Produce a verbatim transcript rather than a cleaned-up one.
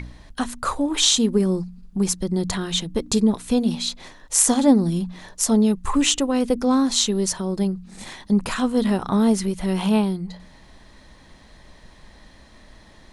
"Of course she will," whispered Natasha, but did not finish. Suddenly, Sonia pushed away the glass she was holding and covered her eyes with her hand.